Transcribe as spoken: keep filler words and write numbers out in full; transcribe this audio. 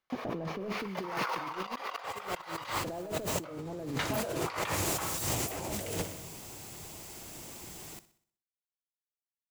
Per la seva singular tribuna i la balustrada que corona l'edifici.